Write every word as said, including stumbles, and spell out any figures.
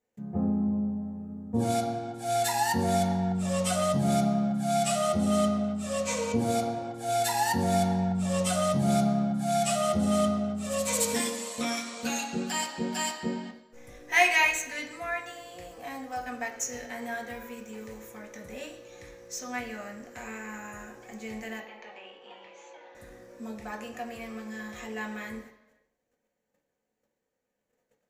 Hi guys, good morning and welcome back to another video for today. So ngayon, uh, agenda natin today is magbaging kami ng mga halaman.